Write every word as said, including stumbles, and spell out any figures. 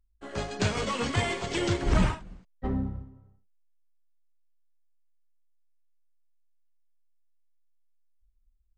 Never gonna make you cry.